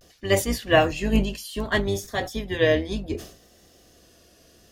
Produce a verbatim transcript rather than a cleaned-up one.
Placé sous la juridiction administrative de la Ligue.